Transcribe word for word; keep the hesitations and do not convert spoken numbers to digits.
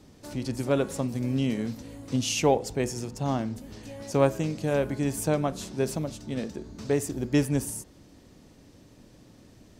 For you to develop something new in short spaces of time. So I think uh, because it's so much, there's so much, you know, basically the business